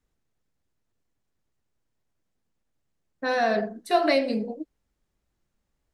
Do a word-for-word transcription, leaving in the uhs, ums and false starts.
Ờ, trước đây mình cũng